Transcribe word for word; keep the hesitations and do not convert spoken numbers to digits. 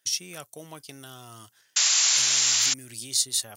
ή ακόμα και να ε, δημιουργήσεις